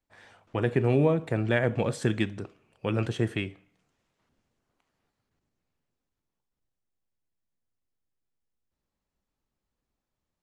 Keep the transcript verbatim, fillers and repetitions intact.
ولكن هو كان لاعب مؤثر جدا. ولا انت شايف ايه؟